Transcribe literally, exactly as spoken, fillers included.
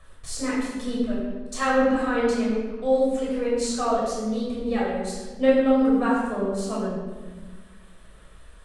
snapped the keeper, towered behind him, all flickering scarlets and leaping yellows, no longer wrathful or sullen.